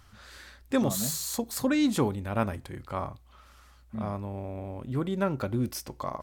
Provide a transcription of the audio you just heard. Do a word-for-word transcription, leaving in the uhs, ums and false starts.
でも そ, それ以上にならないというか、うん、あのよりなんかルーツとか